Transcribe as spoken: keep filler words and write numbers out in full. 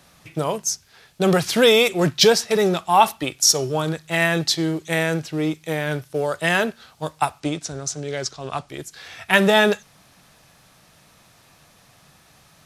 notes. Number three, we're just hitting the offbeats. So one and two and three and four and, or upbeats. I know some of you guys call them upbeats. And then